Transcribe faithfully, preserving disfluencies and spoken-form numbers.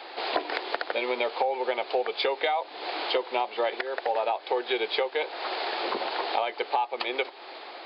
Then when they're cold, we're going to pull the choke out. Choke knob's right here. Pull that out towards you to choke it. I like to pop them into